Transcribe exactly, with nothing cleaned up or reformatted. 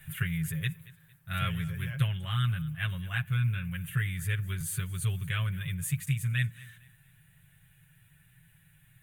three E Z. Uh, with with yeah. Don Lunn and Alan Lappin, and when three E Z was uh, was all the go in the in the sixties, and then